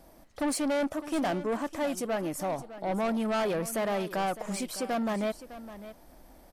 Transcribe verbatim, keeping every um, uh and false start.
통신은 터키 남부 하타이 지방에서 어머니와 열 살 아이가 구십 시간 만에